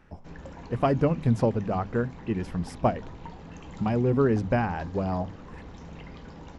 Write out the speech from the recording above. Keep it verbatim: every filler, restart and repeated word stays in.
If I don't consult a doctor, it is from spite. My liver is bad, well,